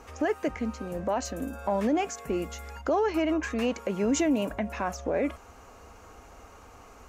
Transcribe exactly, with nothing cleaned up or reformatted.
click the Continue button. On the next page, go ahead and create a username and password.